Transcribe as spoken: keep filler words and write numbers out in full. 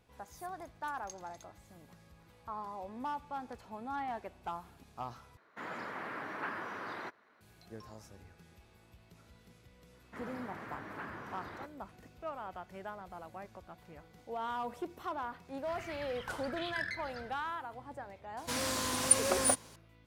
나 시원했다 라고 말할 것 같습니다. 아, 엄마 아빠한테 전화해야겠다. 아, 열다섯 살이요. 그림 같다. 아, 쩐다. 특별하다, 대단하다라고 할 것 같아요. 와우, 힙하다. 이것이 고등 래퍼인가? 라고 하지 않을까요?